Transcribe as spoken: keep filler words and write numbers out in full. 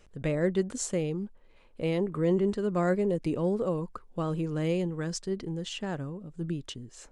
The bear did the same, and grinned into the bargain at the old oak while he lay and rested in the shadow of the beeches.